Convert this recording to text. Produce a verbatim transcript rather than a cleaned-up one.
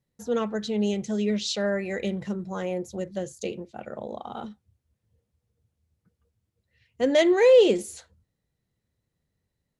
an opportunity until you're sure you're in compliance with the state and federal law. And then raise.